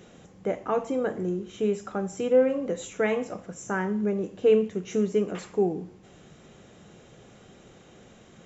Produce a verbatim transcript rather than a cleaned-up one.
that ultimately she is considering the strengths of her son when it came to choosing a school